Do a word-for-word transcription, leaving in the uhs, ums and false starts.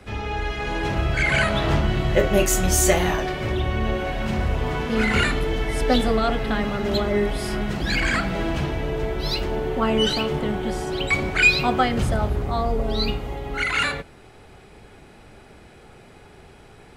It makes me sad. He spends a lot of time on the wires. Wires out there, just all by himself, all alone.